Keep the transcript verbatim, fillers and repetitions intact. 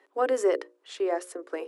"What is it?" she asked simply.